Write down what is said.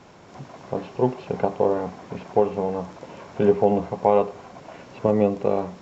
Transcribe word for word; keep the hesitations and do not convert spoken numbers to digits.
конструкция, которая использована в телефонных аппаратах с момента